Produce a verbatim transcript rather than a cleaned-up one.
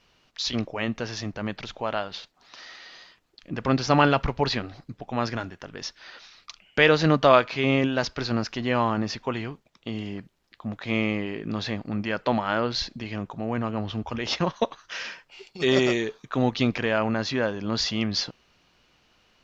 cincuenta, sesenta metros cuadrados. De pronto está mal la proporción, un poco más grande tal vez. Pero se notaba que las personas que llevaban ese colegio, eh, como que, no sé, un día tomados, dijeron como, bueno, hagamos un colegio, eh, como quien crea una ciudad en los Sims.